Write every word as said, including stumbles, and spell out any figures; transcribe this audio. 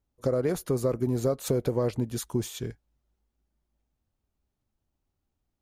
королевства за организацию этой важной дискуссии.